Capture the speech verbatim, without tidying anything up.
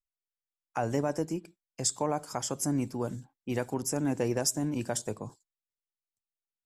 Alde batetik, eskolak jasotzen nituen, irakurtzen eta idazten ikasteko.